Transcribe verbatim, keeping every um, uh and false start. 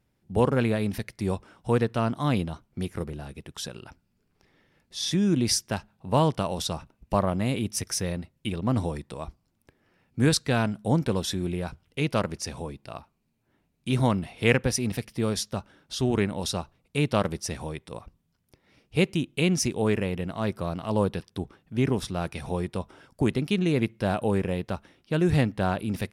Borrelia-infektio hoidetaan aina mikrobilääkityksellä. Syylistä valtaosa paranee itsekseen ilman hoitoa. Myöskään ontelosyyliä ei tarvitse hoitaa. Ihon herpesinfektioista suurin osa ei tarvitse hoitoa. Heti ensioireiden aikaan aloitettu viruslääkehoito kuitenkin lievittää oireita ja lyhentää infektioiden